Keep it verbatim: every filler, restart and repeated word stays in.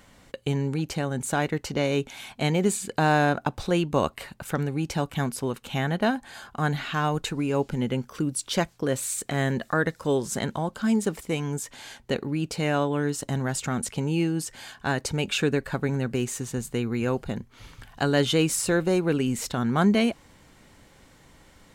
in Retail Insider today, and it is uh, a playbook from the Retail Council of Canada on how to reopen. It includes checklists and articles and all kinds of things that retailers and restaurants can use uh, to make sure they're covering their bases as they reopen. A Leger survey released on Monday